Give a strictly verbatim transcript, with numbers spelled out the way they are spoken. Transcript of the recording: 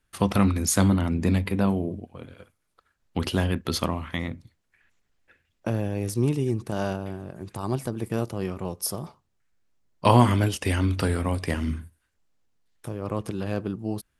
فترة من الزمن عندنا كده و... واتلغت بصراحة يعني. آه يا زميلي، انت انت عملت قبل كده طيارات صح؟ اه، عملت يا عم طيارات يا عم. طيارات اللي هي بالبوص.